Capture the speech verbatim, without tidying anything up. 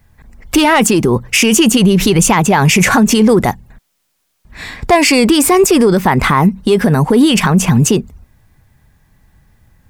第二季度实际 G D P 的下降是创纪录的，但是第三季度的反弹也可能会异常强劲。